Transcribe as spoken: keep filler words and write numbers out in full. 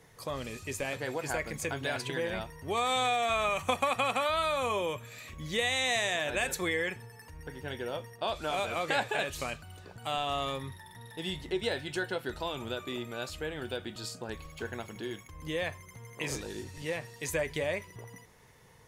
clone. Is, is that okay, what is happens? that considered masturbating? Whoa! Yeah, that's weird. Like you kind of get up? Oh no. Oh, okay, that's fine. Um, if you, if yeah, if you jerked off your clone, would that be masturbating, or would that be just like jerking off a dude? Yeah. Or is a lady? Yeah. Is that gay?